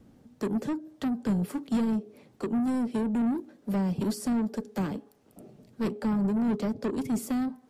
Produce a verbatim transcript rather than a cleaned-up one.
tỉnh thức trong từng phút giây, cũng như hiểu đúng và hiểu sâu thực tại. Vậy còn những người trẻ tuổi thì sao?